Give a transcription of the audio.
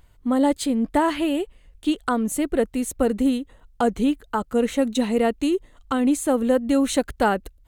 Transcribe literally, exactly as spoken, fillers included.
मला चिंता आहे की आमचे प्रतिस्पर्धी अधिक आकर्षक जाहिराती आणि सवलत देऊ शकतात.